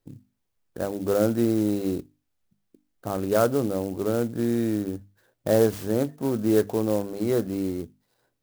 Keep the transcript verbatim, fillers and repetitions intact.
É um grande, tá ligado? Não, um grande exemplo de economia, de